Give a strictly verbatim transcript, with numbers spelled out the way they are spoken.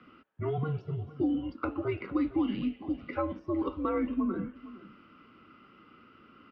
Normanton formed a breakaway body called the Council of Married Women.